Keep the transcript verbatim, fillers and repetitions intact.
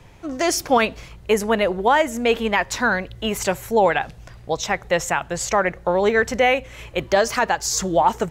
This point is when it was making that turn east of Florida. Well, check this out. This started earlier today. It does have that swath of